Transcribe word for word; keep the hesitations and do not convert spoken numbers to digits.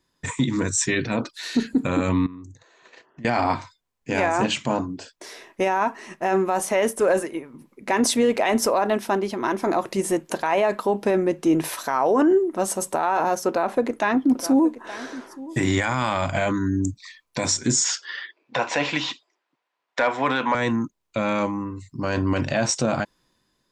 ihm erzählt hat. Ähm, ja, ja, sehr Ja. spannend. Ja, ähm, was hältst du? Also i- ganz schwierig einzuordnen fand ich am Anfang auch diese Dreiergruppe mit den Frauen. Was hast da, hast du da für Gedanken zu? Ja, ähm, das ist tatsächlich, da wurde mein, ähm, mein, mein erster